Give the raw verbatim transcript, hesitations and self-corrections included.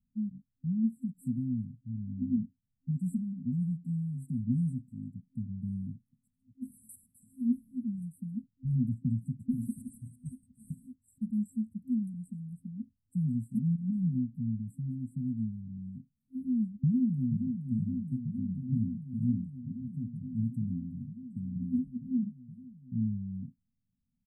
うん、もう一つが、あの、私が大学時代、宮崎だったので、宮崎なんですね。なんですけど、ちょっと、すごいそういうことなんですね。そうですね。宮崎のそういうそれで、うん、宮崎っていうのは結構、うん、いるんですね。結構、あれかなので、うん、